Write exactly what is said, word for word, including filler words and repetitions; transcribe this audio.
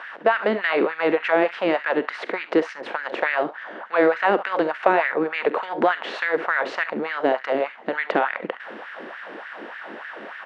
About midnight, we made a dry camp at a discreet distance from the trail, where without building a fire, we made a cold lunch served for our second meal that day, and retired.